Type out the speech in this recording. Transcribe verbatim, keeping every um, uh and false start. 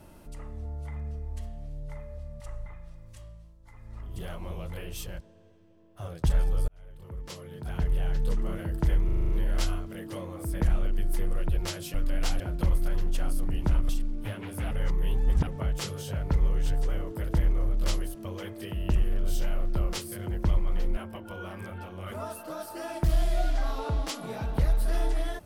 Я молодий ще, але часто зараз турболі, так як то перед тим. А прикол на серіали під ці вроді наче тирать, то останнім часом війна. Я не заремінь, я бачу лише милу і жахливу картину, готовий спалити її, лише готовий сирний кломаний напополам на долоні. Просто слідимо, як я це не...